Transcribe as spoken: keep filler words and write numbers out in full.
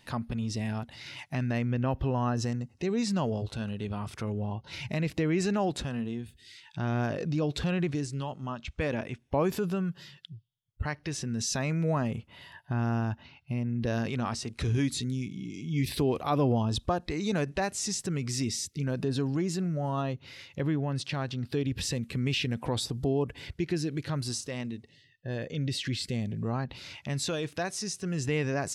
companies out and they monopolize, and there is no alternative after a while. And if there is an alternative, uh, the alternative is not much better. If both of them practice in the same way, uh, and uh, you know, I said cahoots, and you you thought otherwise, but you know that system exists. You know, there's a reason why everyone's charging thirty percent commission across the board, because it becomes a standard. Uh, industry standard, right? And so if that system is there, that that